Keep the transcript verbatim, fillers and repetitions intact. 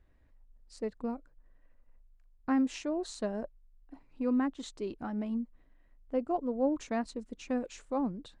said Gluck. "I am sure, sir, your majesty, I mean, they got the water out of the church front,